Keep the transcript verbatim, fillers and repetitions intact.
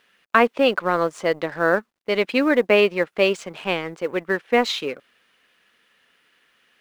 I think, Ronald said to her, that if you were to bathe your face and hands, it would refresh you.